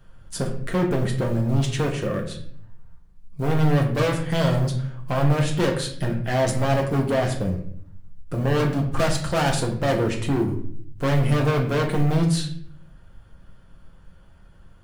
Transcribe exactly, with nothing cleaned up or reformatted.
It's a coping stone in these churchyards. Leaning with both hands on their sticks and asthmatically gasping. The more depressed class of beggars, too, bring hither broken meats.